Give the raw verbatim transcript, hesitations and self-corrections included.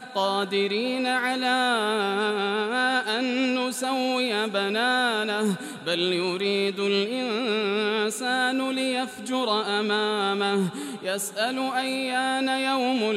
قادرين على أن نسوي بنانه بل يريد الإنسان ليفجر أمامه يسأل أيان يوم